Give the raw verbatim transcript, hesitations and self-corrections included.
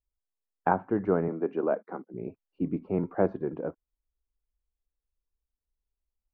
After joining the Gillette Company, he became president of